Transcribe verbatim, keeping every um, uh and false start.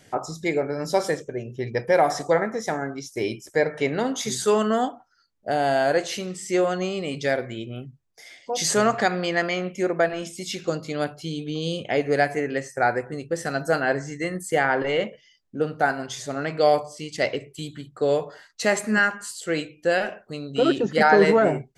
No, ti spiego, non so se è Springfield, però sicuramente siamo negli States perché non ci Mm. sono eh, recinzioni nei giardini. Ci Ok. sono camminamenti urbanistici continuativi ai due lati delle strade, quindi questa è una zona residenziale, lontano non ci sono negozi, cioè è tipico. Chestnut Street, Però c'è quindi scritto Viale di... Rue.